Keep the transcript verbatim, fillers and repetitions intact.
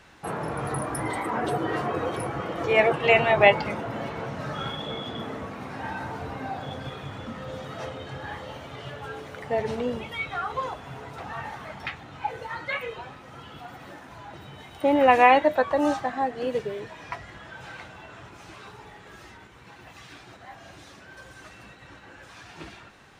Aeroplane में बैठे। गर्मी पेन लगाए थे, पता नहीं कहाँ गिर गई।